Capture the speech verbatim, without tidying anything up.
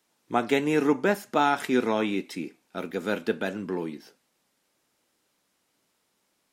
Mae gen i rywbeth bach i roi i ti ar gyfer dy ben-blwydd.